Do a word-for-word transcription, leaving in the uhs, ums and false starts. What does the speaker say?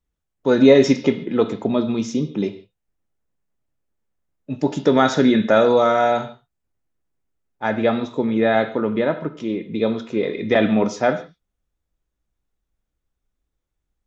Podría decir que lo que como es muy simple, un poquito más orientado a, a, digamos, comida colombiana, porque digamos que de almorzar,